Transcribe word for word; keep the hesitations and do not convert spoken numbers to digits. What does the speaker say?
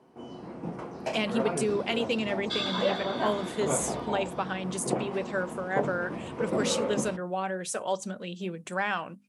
and he would do anything and everything and leave all of his life behind just to be with her forever. But of course, she lives underwater, so ultimately he would drown.